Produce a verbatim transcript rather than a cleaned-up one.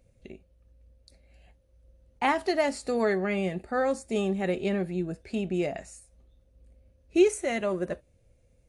After that story ran, Pearlstein had an interview with P B S. He said over the